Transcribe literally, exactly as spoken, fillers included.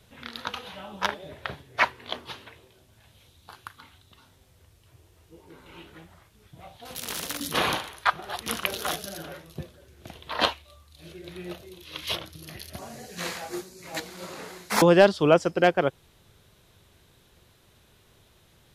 दो हज़ार सोलह सत्रह का